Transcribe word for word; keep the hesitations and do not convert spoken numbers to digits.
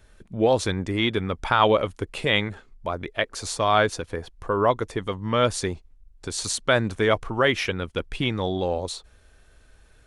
was indeed in the power of the king, by the exercise of his prerogative of mercy, to suspend the operation of the penal laws.